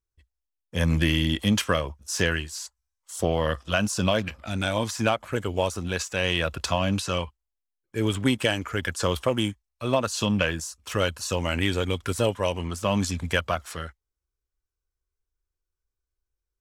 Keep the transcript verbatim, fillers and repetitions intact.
in the intro series for Leinster United. And now obviously that cricket wasn't List A at the time. So it was weekend cricket. So it was probably a lot of Sundays throughout the summer. And he was like, look, there's no problem as long as you can get back for